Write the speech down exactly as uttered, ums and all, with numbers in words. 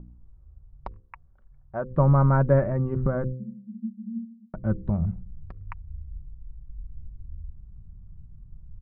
Etɔ̃ mama ɖe enyi ƒe etɔ̃.